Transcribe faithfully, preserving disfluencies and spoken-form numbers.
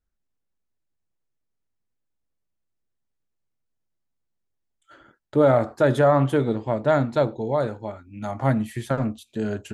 对啊，再加上这个的话，当然在国外的话，哪怕你去上呃